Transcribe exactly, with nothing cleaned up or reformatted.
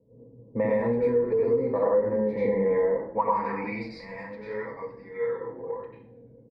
Manager Billy Gardner Junior won the League's Manager of the Year award.